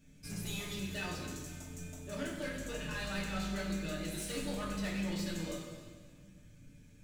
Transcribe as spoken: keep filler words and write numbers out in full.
Since the year two thousand, the one hundred thirty foot high Lycos replica is the staple architectural symbol of